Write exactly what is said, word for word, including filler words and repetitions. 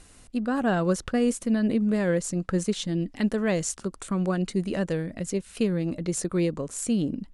Ibarra was placed in an embarrassing position, and the rest looked from one to the other as if fearing a disagreeable scene.